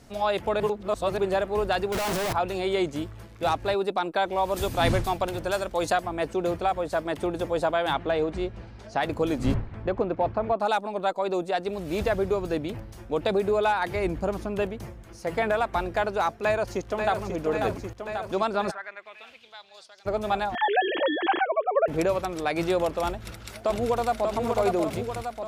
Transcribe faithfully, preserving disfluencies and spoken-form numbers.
एपटे बिंझारपुर जाजपुर सब हाउलिंग हो जाए जो आप्लाय हो पान कार्ड क्लब जो प्राइवेट कंपनी जो था पैसा मैच्योर होता पैसा मैच्योर जो पैसा आप्लाय हो साइड खोली देखो प्रथम कथा आपको कहीदे आज मुझे दुईटा भिडियो देवी गोटे भिडियो है आगे इनफर्मेशन देवी सेकेंड है पान कार्ड जो आप्लायर सिस्टम भिडियो जो मैंने जनसाधारण मैंने भिडियो बर्तमान लगी बर्तमान तो मुझे गोटे प्रथम कहीदे